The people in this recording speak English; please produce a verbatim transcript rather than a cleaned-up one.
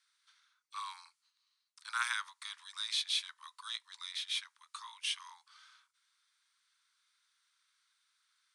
Um, and I have a good relationship, a great relationship with Coach. So